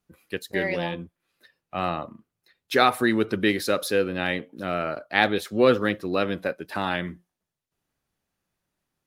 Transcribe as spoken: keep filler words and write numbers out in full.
gets a good Very win. Um, Joffrey with the biggest upset of the night. Uh, Abbas was ranked eleventh at the time.